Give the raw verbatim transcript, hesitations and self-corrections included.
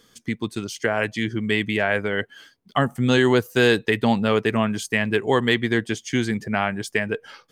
people to the strategy who maybe either aren't familiar with it, they don't know it, they don't understand it, or maybe they're just choosing to not understand it.